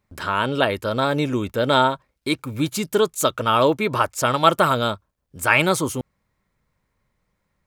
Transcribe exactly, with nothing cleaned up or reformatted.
धान लायतना आनी लुयतना एक विचित्र चकनाळवपी भातसाण मारता हांगां, जायना सोंसूंक.